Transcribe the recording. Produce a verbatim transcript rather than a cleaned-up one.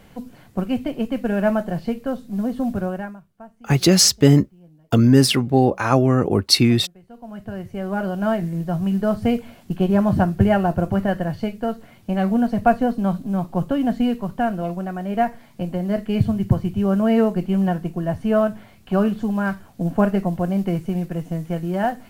I just spent a miserable hour or two como esto decía Eduardo, ¿no? En el dos mil doce, y queríamos ampliar la propuesta de trayectos. En algunos espacios nos, nos costó y nos sigue costando de alguna manera entender que es un dispositivo nuevo, que tiene una articulación, que hoy suma un fuerte componente de semipresencialidad